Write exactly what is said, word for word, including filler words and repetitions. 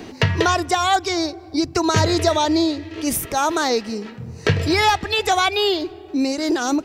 मर जाओगे, ये तुम्हारी जवानी किस काम आएगी। ये अपनी जवानी मेरे नाम